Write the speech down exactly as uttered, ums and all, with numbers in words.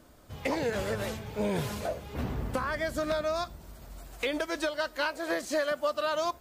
తాగేస్తున్నారు, individual గా concentrate చేయలేకపోతున్నారు.